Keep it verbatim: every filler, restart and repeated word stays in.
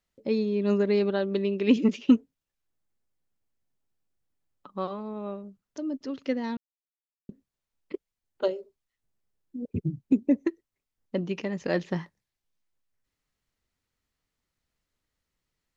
اي نظرية بال- بالانجليزي؟ اه، طب ما تقول كده يا عم. طيب. اديك انا سؤال سهل.